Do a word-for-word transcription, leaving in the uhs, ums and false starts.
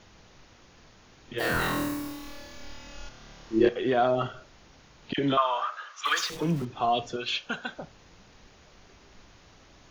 Ja. Ja, ja. Genau. So richtig unsympathisch.